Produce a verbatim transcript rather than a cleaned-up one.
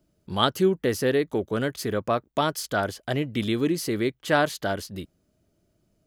Matthew टेसेरे coconut सिरपाक पांच stars आनी delivery सेवेक चार स्टार्स दी.